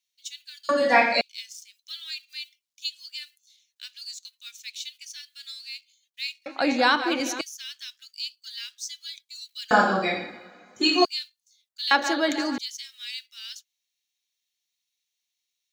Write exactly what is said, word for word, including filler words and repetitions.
कर दोगे that is simple ointment, ठीक हो गया। आप लोग इसको परफेक्शन के साथ बनाओगे, राइट, और या फिर इसके साथ आप लोग एक कोलैप्सिबल ट्यूब बना दोगे, ठीक हो गया। कोलैप्सिबल ट्यूब जैसे हमारे पास